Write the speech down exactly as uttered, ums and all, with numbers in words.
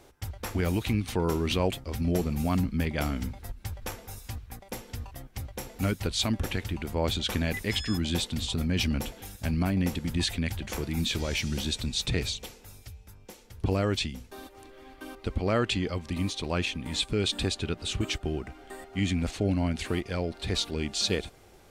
We are looking for a result of more than one megohm. Note that some protective devices can add extra resistance to the measurement and may need to be disconnected for the insulation resistance test. Polarity. The polarity of the installation is first tested at the switchboard using the four nine three L test lead set.